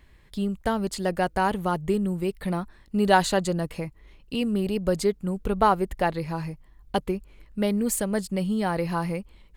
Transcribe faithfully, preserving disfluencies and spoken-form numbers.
ਕੀਮਤਾਂ ਵਿੱਚ ਲਗਾਤਾਰ ਵਾਧੇ ਨੂੰ ਵੇਖਣਾ ਨਿਰਾਸ਼ਾਜਨਕ ਹੈ। ਇਹ ਮੇਰੇ ਬਜਟ ਨੂੰ ਪ੍ਰਭਾਵਿਤ ਕਰ ਰਿਹਾ ਹੈ, ਅਤੇ ਮੈਨੂੰ ਸਮਝ ਨਹੀਂ ਆ ਰਿਹਾ ਹੈ